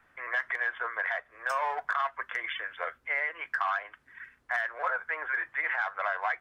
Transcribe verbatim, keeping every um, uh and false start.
mechanism. It had no complications of any kind. And one of the things that it did have that I liked